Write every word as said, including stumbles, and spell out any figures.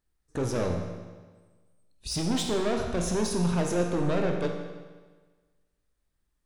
сказал: Всевышний Аллах посредством Хазрата Умара